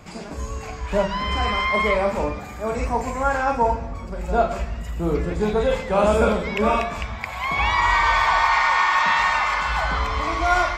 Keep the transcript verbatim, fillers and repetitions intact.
ใช่ไหมใช่ใช่ไหมโอเคครับผมในวันนี้ขอบคุณมากนะครับผม그 지금까지 가수입니다.